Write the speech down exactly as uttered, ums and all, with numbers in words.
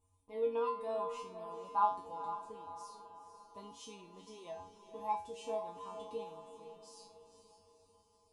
They would not go, she knew, without the golden fleece. Then she, Medea, would have to show them how to gain the fleece.